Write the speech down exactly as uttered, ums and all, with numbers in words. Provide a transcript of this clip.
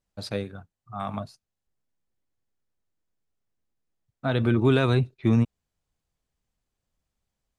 सही का। हाँ मस्त। अरे बिल्कुल है भाई, क्यों नहीं।